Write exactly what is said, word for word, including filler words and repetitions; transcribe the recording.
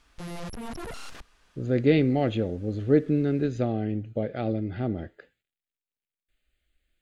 The game module was written and designed by Alan Hammack.